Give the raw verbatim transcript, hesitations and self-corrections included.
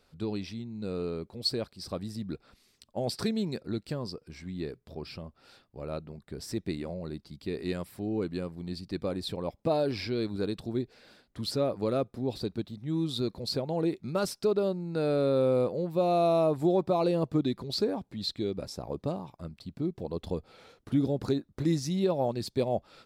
d'origine, euh, concert qui sera visible en streaming le quinze juillet prochain. Voilà, donc c'est payant, les tickets et infos. Eh bien, vous n'hésitez pas à aller sur leur page et vous allez trouver tout ça. Voilà pour cette petite news concernant les Mastodon. Euh, on va vous reparler un peu des concerts puisque bah, ça repart un petit peu pour notre plus grand pré- plaisir en espérant